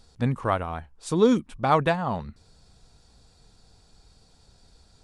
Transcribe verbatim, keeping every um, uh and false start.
Then cried I, Salute! Bow down!